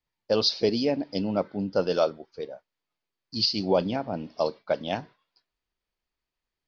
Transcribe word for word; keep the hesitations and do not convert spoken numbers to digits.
Els ferien en una punta de l'Albufera, i si guanyaven al canyar